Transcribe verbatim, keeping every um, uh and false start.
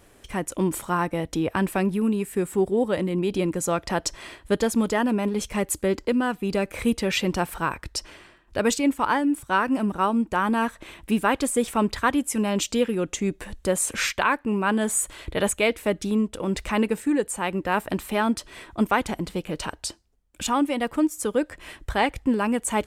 Umfrage, die Anfang Juni für Furore in den Medien gesorgt hat, wird das moderne Männlichkeitsbild immer wieder kritisch hinterfragt. Dabei stehen vor allem Fragen im Raum danach, wie weit es sich vom traditionellen Stereotyp des starken Mannes, der das Geld verdient und keine Gefühle zeigen darf, entfernt und weiterentwickelt hat. Schauen wir in der Kunst zurück, prägten lange Zeit